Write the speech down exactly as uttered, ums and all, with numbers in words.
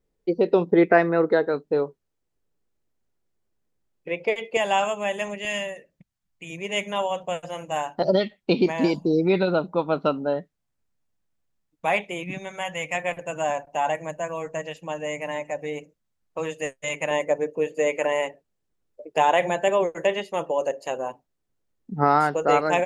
इसे तुम free time में और क्या करते हो? क्रिकेट के अलावा पहले मुझे टीवी देखना बहुत पसंद था। अरे टी, मैं टी, टीवी तो सबको पसंद है। भाई टीवी में मैं देखा करता था, तारक मेहता का उल्टा चश्मा देख रहे हैं कभी, कुछ देख रहे हैं कभी कुछ देख रहे हैं। तारक मेहता का उल्टा चश्मा बहुत अच्छा था। हाँ उसको तारक देखा